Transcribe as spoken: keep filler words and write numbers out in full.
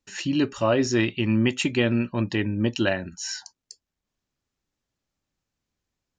viele Preise in Michigan und den Midlands.